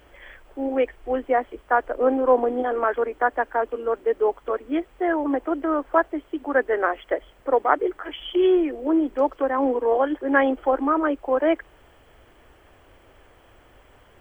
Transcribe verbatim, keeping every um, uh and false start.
cu expulzie asistată în România, în majoritatea cazurilor de doctori, este o metodă foarte sigură de naștere. Probabil că și unii doctori au un rol în a informa mai corect